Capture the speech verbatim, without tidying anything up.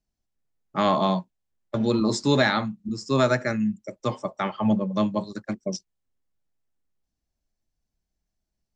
اه اه. طب والاسطوره يا عم، الاسطوره ده كان كانت تحفه بتاع محمد رمضان برضه، ده كان فظيع.